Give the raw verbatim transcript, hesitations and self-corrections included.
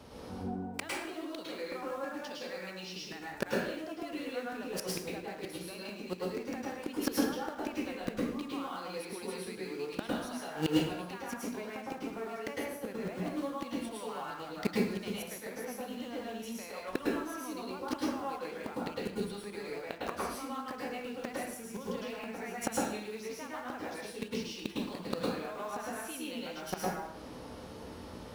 Cambio di modo che prova ciò che è medicina. Diventa più rilevante la possibilità che gli studenti potenziali iniziano già a partire dal penultimo anno delle scuole superiori, ma non saranno limitati per far provare il test per vengono nel suo anno, che quindi è stabilito dal Ministero per un massimo di quattro prove per parte del curso superiore. Al prossimo anno accademico il test si svolgerà in presenza dell'università, ma attraverso il P C. Il contenuto della prova sarà simile, ma ci sarà